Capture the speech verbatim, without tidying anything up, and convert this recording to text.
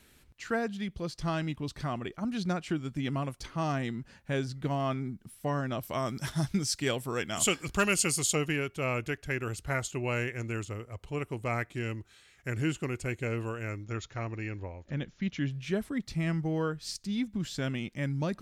tragedy plus time equals comedy. I'm just not sure that the amount of time has gone far enough on, on the scale for right now. So the premise is the Soviet uh, dictator has passed away, and there's a, a political vacuum, and who's going to take over, and there's comedy involved. And it features Jeffrey Tambor, Steve Buscemi, and Michael